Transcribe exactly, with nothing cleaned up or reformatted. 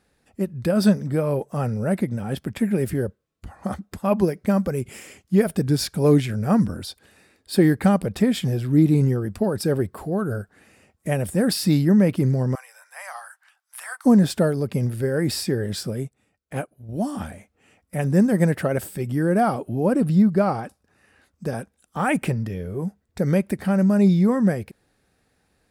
It doesn't go unrecognized, particularly if you're a public company. You have to disclose your numbers. So your competition is reading your reports every quarter. And if they see you're making more money than they are, they're going to start looking very seriously at why. And then they're going to try to figure it out. What have you got that I can do to make the kind of money you're making?